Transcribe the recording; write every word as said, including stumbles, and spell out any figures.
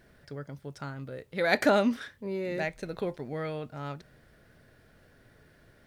to working full time, but here I come. Yeah. Back to the corporate world. Um,